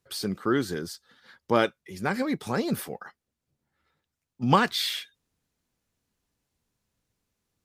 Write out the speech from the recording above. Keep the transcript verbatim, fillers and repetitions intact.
and cruises, but he's not going to be playing for him much.